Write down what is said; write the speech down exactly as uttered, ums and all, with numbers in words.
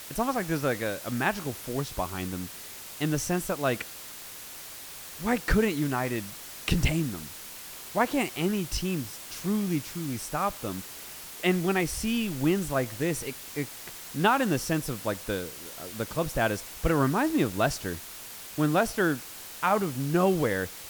it's almost like there's like a, a magical force behind them in the sense that, like, why couldn't United contain them? Why can't any teams truly, truly stop them? And when I see wins like this, it, it not in the sense of like the uh, the club status, but it reminds me of Leicester. When Leicester, out of nowhere,